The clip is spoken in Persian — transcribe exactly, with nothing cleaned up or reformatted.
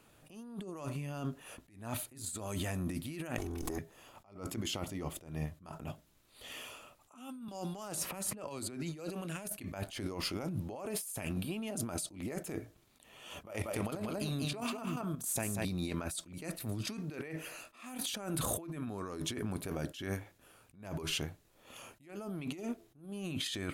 این دوراهی هم به نفع زایندگی رأی میده، البته به شرط یافتن معنا. اما ما از فصل آزادی یادمون هست که بچه دار شدن بار سنگینی از مسئولیته و احتمالاً اینجا هم سنگینی مسئولیت وجود داره، هرچند خود مراجع متوجه نباشه. یالا میگه میشه